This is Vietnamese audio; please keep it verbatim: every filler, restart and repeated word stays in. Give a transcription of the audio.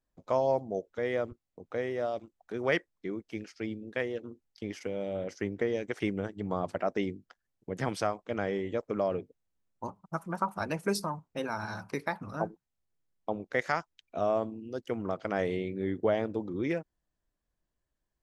có một cái một cái cái web kiểu chuyên stream cái chuyên stream cái cái phim nữa, nhưng mà phải trả tiền, mà chắc không sao, cái này chắc tôi lo được. Ủa, nó nó có phải Netflix không hay là cái khác nữa? Không, không cái khác. Ờ, nói chung là cái này người quen tôi gửi á.